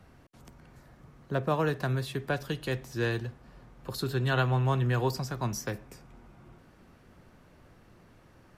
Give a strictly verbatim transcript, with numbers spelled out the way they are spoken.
La parole est à Monsieur Patrick Hetzel, pour soutenir l'amendement numéro cent cinquante-sept.